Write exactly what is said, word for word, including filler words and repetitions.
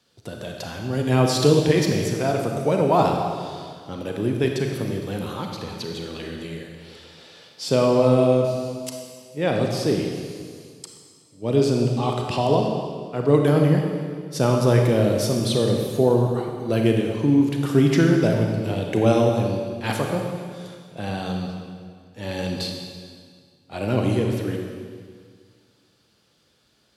at that time. Right now, it's still the Pacemates. They've had it for quite a while, um, but I believe they took it from the Atlanta Hawks dancers earlier in the year. So, uh, yeah, let's see. What is an Akpala? I wrote down here. Sounds like uh, some sort of four-legged hooved creature that would uh, dwell in Africa. Um, and I don't know, he gave a three.